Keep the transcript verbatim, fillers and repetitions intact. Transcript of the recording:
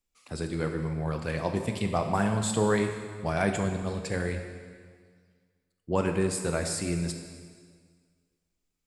as I do every Memorial Day. I'll be thinking about my own story, why I joined the military, what it is that I see in this